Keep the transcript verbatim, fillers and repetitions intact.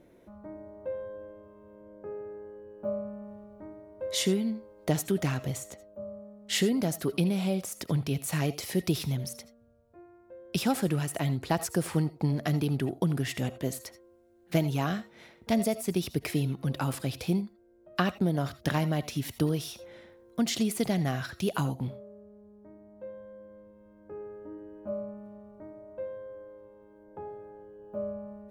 Schön, dass du da bist. Schön, dass du innehältst und dir Zeit für dich nimmst. Ich hoffe, du hast einen Platz gefunden, an dem du ungestört bist. Wenn ja, dann setze dich bequem und aufrecht hin, atme noch dreimal tief durch und schließe danach die Augen.